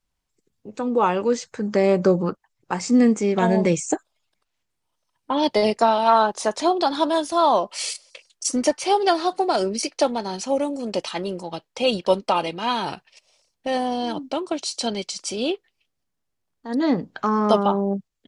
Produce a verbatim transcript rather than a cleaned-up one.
정보 알고 싶은데 너 뭐 맛있는 집 아는 데 어, 있어? 아, 내가 진짜 체험단 하면서 진짜 체험단 하고만 음식점만 한 서른 군데 다닌 것 같아, 이번 달에만. 음, 음, 어떤 걸 추천해주지? 나는 너 봐. 어